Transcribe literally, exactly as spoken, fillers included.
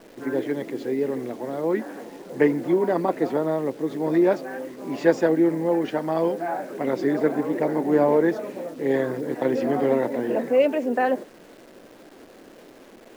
Notificaciones que se dieron en la jornada de hoy, veintiuna más que se van a dar en los próximos días y ya se abrió un nuevo llamado para seguir certificando cuidadores en establecimientos de larga estadía. Los que deben presentar los